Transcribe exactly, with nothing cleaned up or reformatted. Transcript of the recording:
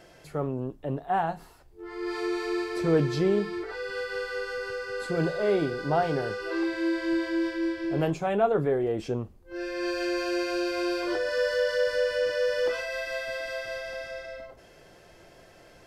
from an F to a G to an A minor. And then try another variation.